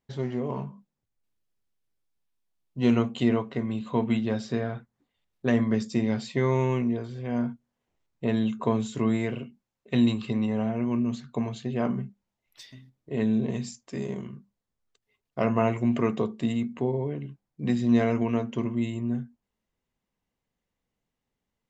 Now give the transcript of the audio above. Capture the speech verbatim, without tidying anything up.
Eso yo, yo no quiero que mi hobby ya sea la investigación, ya sea el construir, el ingeniar algo, no sé cómo se llame, Sí. el este armar algún prototipo, el diseñar alguna turbina.